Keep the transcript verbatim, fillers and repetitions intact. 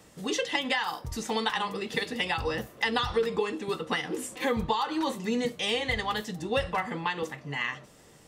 we should hang out to someone that I don't really care to hang out with and not really going through with the plans. Her body was leaning in and it wanted to do it, but her mind was like, nah.